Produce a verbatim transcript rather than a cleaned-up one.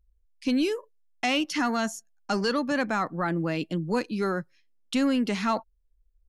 Can you, A, tell us a little bit about Runway and what you're doing to help